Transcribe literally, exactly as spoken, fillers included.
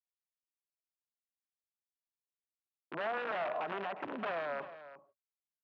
Well, uh, I mean, actually, the